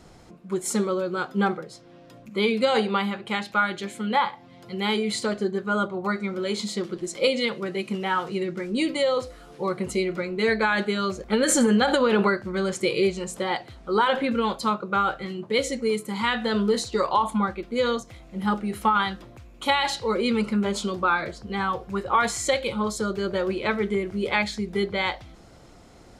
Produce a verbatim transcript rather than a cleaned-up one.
with similar numbers. There you go, you might have a cash buyer just from that. And now you start to develop a working relationship with this agent where they can now either bring you deals or continue to bring their guy deals. And this is another way to work with real estate agents that a lot of people don't talk about, and basically is to have them list your off-market deals and help you find cash or even conventional buyers. Now, with our second wholesale deal that we ever did, we actually did that